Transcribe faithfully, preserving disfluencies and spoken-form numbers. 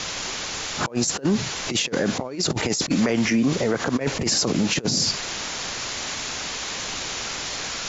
For instance, they should have employees who can speak Mandarin and recommend places of interest.